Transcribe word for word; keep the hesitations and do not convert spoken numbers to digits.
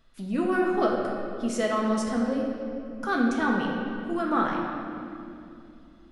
You are Hook, he said almost humbly. Come, tell me, who am I?